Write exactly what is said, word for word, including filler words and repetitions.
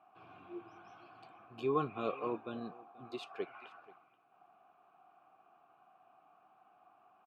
Given her urban district.